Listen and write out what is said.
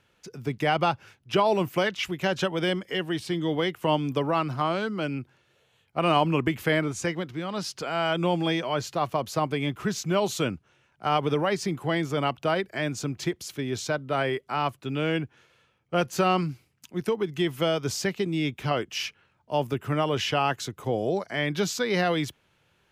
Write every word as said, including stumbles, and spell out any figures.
the Gabba. Joel and Fletch, we catch up with them every single week from the run home, and I don't know, I'm not a big fan of the segment, to be honest. Uh, normally I stuff up something, and Chris Nelson uh, with a Racing Queensland update and some tips for your Saturday afternoon. But um, we thought we'd give uh, the second-year coach of the Cronulla Sharks a call and just see how he's